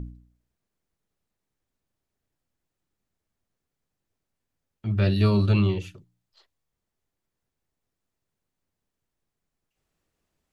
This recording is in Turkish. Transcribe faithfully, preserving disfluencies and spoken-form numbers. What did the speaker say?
Belli oldu niye şu.